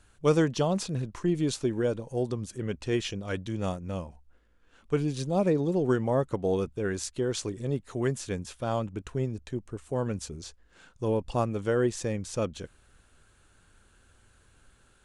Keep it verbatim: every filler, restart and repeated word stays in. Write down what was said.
Whether Johnson had previously read Oldham's Imitation I do not know, but it is not a little remarkable that there is scarcely any coincidence found between the two performances, though upon the very same subject.